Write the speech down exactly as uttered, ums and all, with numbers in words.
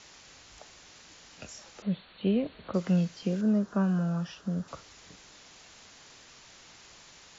Запусти когнитивный помощник.